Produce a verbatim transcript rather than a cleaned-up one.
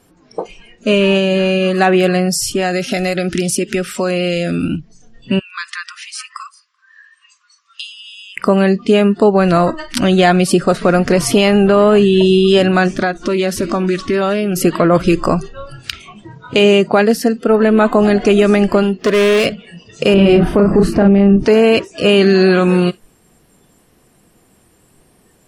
Eh, la violencia de género en principio fue um, un maltrato físico. Y con el tiempo, bueno, ya mis hijos fueron creciendo y el maltrato ya se convirtió en psicológico. Eh, ¿cuál es el problema con el que yo me encontré? Eh, fue justamente el... Um,